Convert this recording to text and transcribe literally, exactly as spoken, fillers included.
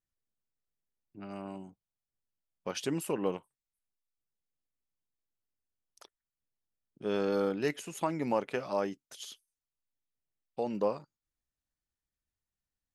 Ha, başlayayım mı soruları? Ee, Lexus hangi markaya aittir? Honda,